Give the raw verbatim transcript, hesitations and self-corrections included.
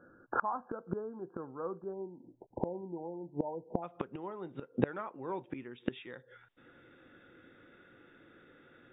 Toss-up game. It's a road game. Playing New Orleans is always tough, but New Orleans, they're not world beaters this year.